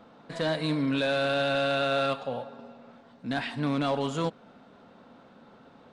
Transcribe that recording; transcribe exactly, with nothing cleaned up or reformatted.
إملاق نحن نرزق